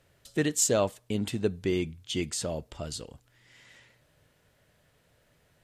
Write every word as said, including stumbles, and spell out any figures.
fit itself into the big jigsaw puzzle.